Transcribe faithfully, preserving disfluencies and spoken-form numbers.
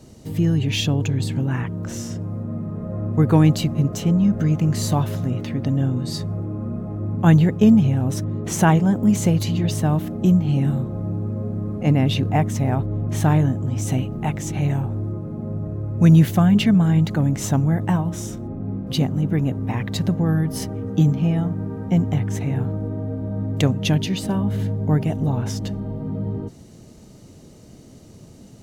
Feel your shoulders relax. We're going to continue breathing softly through the nose. On your inhales, silently say to yourself, inhale. And as you exhale, silently say, exhale. When you find your mind going somewhere else, gently bring it back to the words, inhale and exhale. Don't judge yourself or get lost.